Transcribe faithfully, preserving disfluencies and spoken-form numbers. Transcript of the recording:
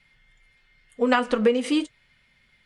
Un altro beneficio